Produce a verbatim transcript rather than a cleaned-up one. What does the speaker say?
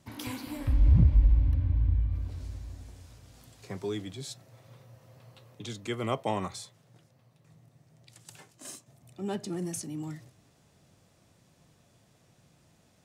Get here. Can't believe you just... you just given up on us. I'm not doing this anymore.